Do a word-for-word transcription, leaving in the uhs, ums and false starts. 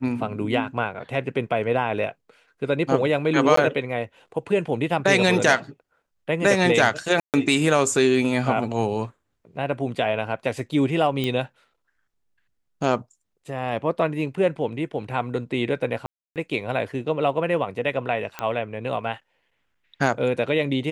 อืฟังดูยากมากมอะแทบจะเป็นไปไม่ได้เลยอะคือตอนนี้ครับผมก็ยังไม่รู้แบบว่าว่าจะเป็นไงเพราะเพื่อนผมที่ทำเพลได้งกับผมตอนเนี้ยเงินจากได้เงินได้เงินจากเพลงจากเครื่องดนตรีที่เราซื้ออย่างเงี้ยครับครับโอ้โหน่าจะภูมิใจนะครับจากสกิลที่เรามีเนอะครับใช่เพราะตอนจริงๆเพื่อนผมที่ผมทำดนตรีด้วยตอนเนี้ยเขาไม่ได้เก่งเท่าไหร่คือก็เราก็ไม่ได้หวังจะได้กำไรจากเขาอะไรแบบนี้นึกออกไหมเออครับแต่ก็ยังดีที่